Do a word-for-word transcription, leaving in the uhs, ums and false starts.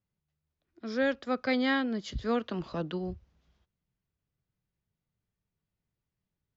жертва коня на четвертом ходу